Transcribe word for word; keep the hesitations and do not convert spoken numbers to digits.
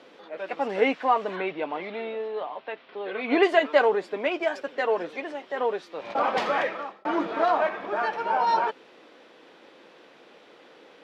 Ik heb een hekel aan de media, man. Jullie, uh, altijd, uh, jullie zijn terroristen. Media is de terrorist. Jullie zijn terroristen.